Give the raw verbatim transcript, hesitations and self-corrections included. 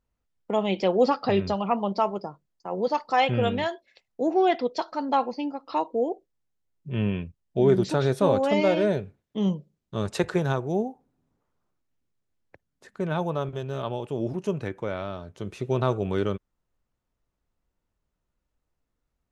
그러면 이제 오사카 음, 일정을 한번 짜보자. 자, 오사카에 음, 그러면 오후에 도착한다고 생각하고, 음. 오후에 음, 도착해서 숙소에, 첫날은 음, 어, 체크인하고 체크인을 하고 나면은 아마 좀 오후쯤 될 거야. 좀 피곤하고 뭐 이런